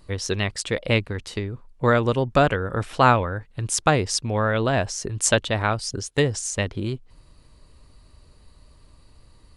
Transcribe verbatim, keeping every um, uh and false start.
There's an extra egg or two, or a little butter or flour and spice more or less in such a house as this, said he.